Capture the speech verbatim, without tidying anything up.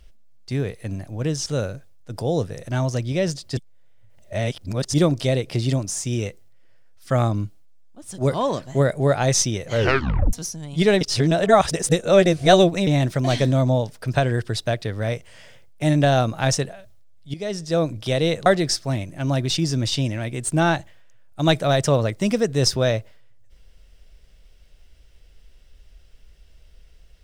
do it? And what is the, the goal of it? And I was like, you guys just, uh, you don't get it because you don't see it from what's the where, goal of it? Where, where I see it. Right? Supposed to mean? You know what I mean? They're oh, it's yellow man from like a normal competitor perspective, right? And um, I said, you guys don't get it. Hard to explain. I'm like, but she's a machine. And like, it's not, I'm like, oh, I told her, like, think of it this way.